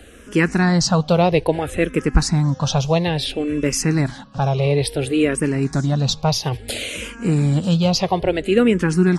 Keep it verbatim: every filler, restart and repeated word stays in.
Psiquiatra es autora de Cómo hacer que te pasen cosas buenas, un bestseller para leer estos días de la editorial Espasa. Eh, ella se ha comprometido, mientras dure el